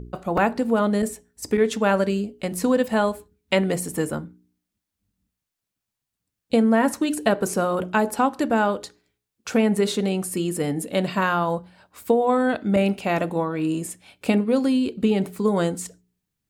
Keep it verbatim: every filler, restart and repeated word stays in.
of proactive wellness, spirituality, intuitive health, and mysticism. In last week's episode, I talked about transitioning seasons and how four main categories can really be influenced